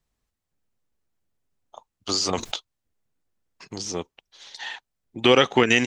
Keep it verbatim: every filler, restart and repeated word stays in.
بالظبط. بالظبط. دورك وننهي